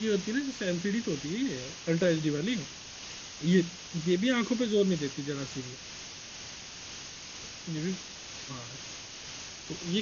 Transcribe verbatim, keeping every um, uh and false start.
ये होती है ना, जैसे एलसीडी तो होती है ये अल्ट्रा एचडी वाली, ये ये भी आंखों पे जोर नहीं देती जरा सी भी, ये भी हाँ। तो ये